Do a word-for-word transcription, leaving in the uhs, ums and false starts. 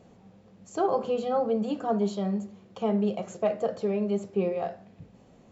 so occasional windy conditions can be expected during this period